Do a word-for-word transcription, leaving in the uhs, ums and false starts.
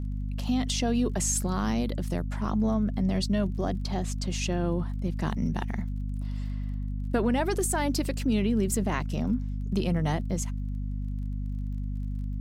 can't show you a slide of their problem, and there's no blood test to show they've gotten better. But whenever the scientific community leaves a vacuum, the internet is